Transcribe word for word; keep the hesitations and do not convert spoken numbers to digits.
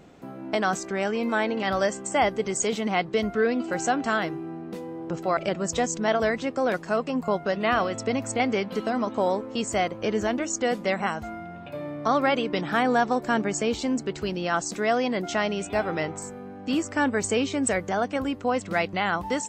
An Australian mining analyst said the decision had been brewing for some time. Before, it was just metallurgical or coking coal, but now it's been extended to thermal coal, he said. It is understood there have already been high-level conversations between the Australian and Chinese governments. These conversations are delicately poised right now. This